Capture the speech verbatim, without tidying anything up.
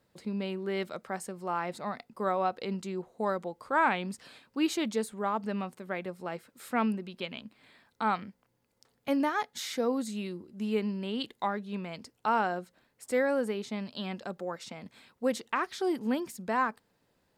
who may live oppressive lives or grow up and do horrible crimes, we should just rob them of the right of life from the beginning. Um, and that shows you the innate argument of sterilization and abortion, which actually links back